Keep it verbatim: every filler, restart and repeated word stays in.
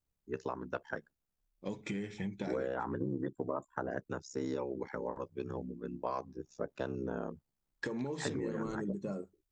يطلع من ده بحاجه. اوكي، فهمت عليك. وعمالين يلفوا بقى في حلقات نفسيه وحوارات بينهم وبين بعض، فكان كم موسم حلو يا يعني مان عجب. البتاع ده؟